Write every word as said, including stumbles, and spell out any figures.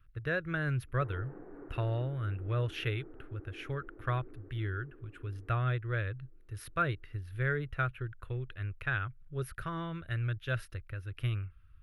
The dead man's brother, tall and well-shaped, with a short-cropped beard which was dyed red, despite his very tattered coat and cap, was calm and majestic as a king.